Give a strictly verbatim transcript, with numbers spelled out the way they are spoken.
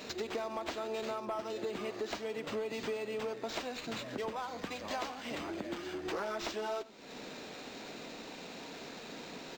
Stick out my tongue and I'm about to hit this pretty, pretty bitty with persistence. Yo, I don't think y'all hit brown sugar.